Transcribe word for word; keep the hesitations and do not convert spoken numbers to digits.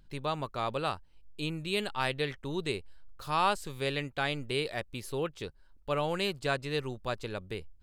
प्रतिभा मकाबला Indian idol to दे खास Valentine day episode च परौह्‌ने जज्ज दे रूपा च लब्भे।